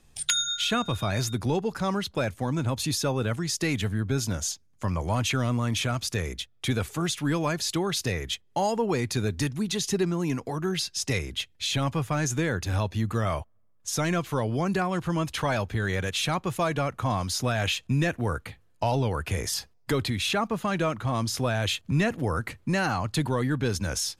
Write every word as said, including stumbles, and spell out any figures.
Shopify is the global commerce platform that helps you sell at every stage of your business. From the launch your online shop stage, to the first real-life store stage, all the way to the did we just hit a million orders stage, Shopify's there to help you grow. Sign up for a one dollar per month trial period at shopify.com slash network, all lowercase. Go to shopify.com slash network now to grow your business.